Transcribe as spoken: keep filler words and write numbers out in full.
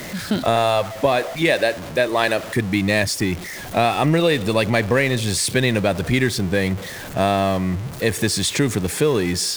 uh, but yeah, that that lineup could be nasty. Uh, I'm really like my brain is just spinning about the Peterson thing. Um, if this is true for the Phillies,